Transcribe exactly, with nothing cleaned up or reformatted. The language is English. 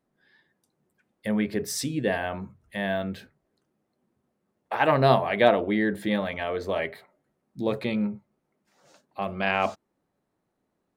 and we could see them. And I don't know, I got a weird feeling. I was like looking on map